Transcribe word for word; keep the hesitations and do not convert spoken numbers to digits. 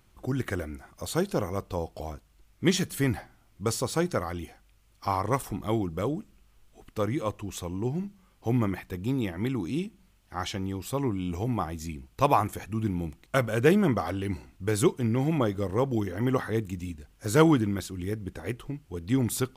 كل كلامنا أسيطر على التوقعات، مش أدفنها بس أسيطر عليها، أعرفهم أول بأول وبطريقة توصل لهم هم محتاجين يعملوا إيه عشان يوصلوا للي هم عايزينه، طبعا في حدود الممكن. أبقى دايما بعلمهم، بزق إنهم يجربوا ويعملوا حاجات جديدة، أزود المسؤوليات بتاعتهم واديهم ثقة